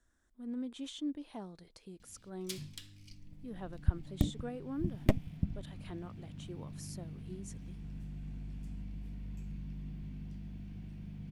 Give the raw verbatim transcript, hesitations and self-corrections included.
When the magician beheld it, he exclaimed, "You have accomplished a great wonder, but I cannot let you off so easily."